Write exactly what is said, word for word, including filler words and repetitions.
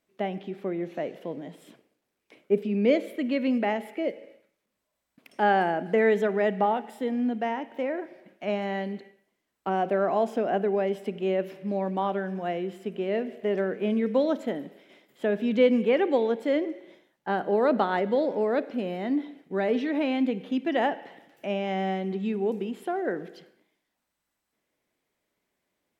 thank you for your faithfulness. If you miss the giving basket, uh, there is a red box in the back there, and uh, there are also other ways to give, more modern ways to give, that are in your bulletin. So if you didn't get a bulletin uh, or a Bible or a pen, raise your hand and keep it up, and you will be served.